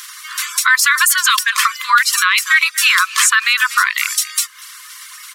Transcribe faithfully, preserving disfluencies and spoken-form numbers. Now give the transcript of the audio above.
Our service is open from four to nine thirty p m Sunday to Friday.